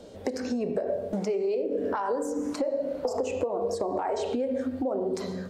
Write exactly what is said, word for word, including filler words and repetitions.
Betrieb, D als T ausgesprochen, zum Beispiel Mund.